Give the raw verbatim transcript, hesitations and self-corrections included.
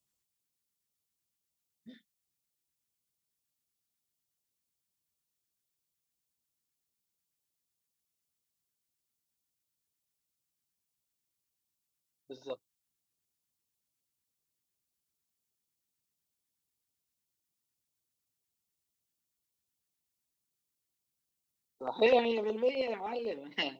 بالضبط. صحيح مية بالمية يا معلم.